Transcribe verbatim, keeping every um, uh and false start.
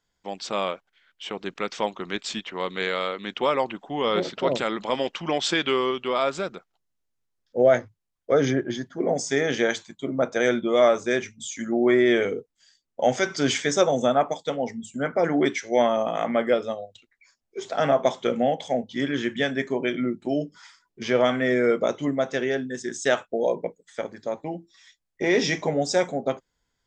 vendent ça sur des plateformes comme Etsy, tu vois. Mais, euh, mais toi, alors, du coup, euh, c'est toi qui D'accord. as vraiment tout lancé de, de A à Z. Ouais, ouais, j'ai j'ai tout lancé, j'ai acheté tout le matériel de A à Z, je me suis loué. euh, En fait, je fais ça dans un appartement, je me suis même pas loué, tu vois, un, un magasin ou un truc. Juste un appartement tranquille, j'ai bien décoré le tout, j'ai ramené euh, bah, tout le matériel nécessaire pour, euh, bah, pour faire des tatous et j'ai commencé à contacter